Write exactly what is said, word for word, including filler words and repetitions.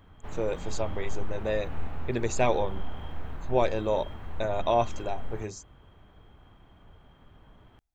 for for some reason, then they're going to miss out on quite a lot uh, after that, because